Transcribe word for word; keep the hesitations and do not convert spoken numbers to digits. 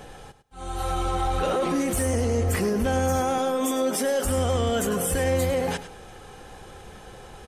कभी देखना मुझे गौर से।